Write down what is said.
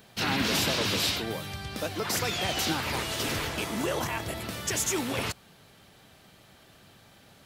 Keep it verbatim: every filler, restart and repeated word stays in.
Time to settle the score. But looks like that's not happening. It will happen. Just you wait.